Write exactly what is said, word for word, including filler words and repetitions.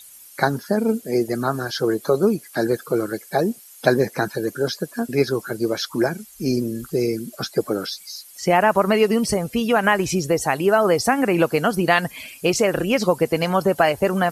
cáncer eh, de mama sobre todo, y tal vez colorectal, tal vez cáncer de próstata, riesgo cardiovascular y de osteoporosis. Se hará por medio de un sencillo análisis de saliva o de sangre y lo que nos dirán es el riesgo que tenemos de padecer una